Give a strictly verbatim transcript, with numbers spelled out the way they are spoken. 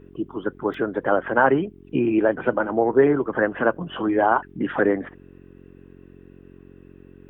tipus d'actuacions a cada escenari i l'any passat va anar molt bé. El que farem serà consolidar diferents